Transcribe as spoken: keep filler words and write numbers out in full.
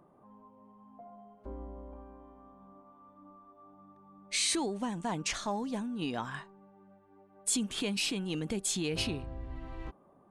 数万万朝阳女儿，今天是你们的节日。